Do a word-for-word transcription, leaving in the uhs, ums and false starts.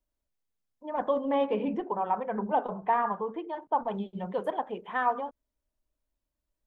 Nhưng mà tôi mê cái hình thức của nó lắm, vì nó đúng là cầm cao mà tôi thích nhá, xong và nhìn nó kiểu rất là thể thao nhá.